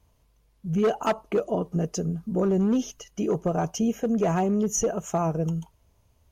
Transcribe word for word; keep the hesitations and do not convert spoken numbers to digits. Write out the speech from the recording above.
Wir Abgeordneten wollen nicht die operativen Geheimnisse erfahren.